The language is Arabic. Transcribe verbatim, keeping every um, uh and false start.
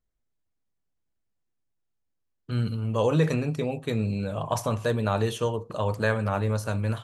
امم بقول لك ان انت ممكن اصلا تلاقي من عليه شغل او تلاقي من عليه مثلا منح،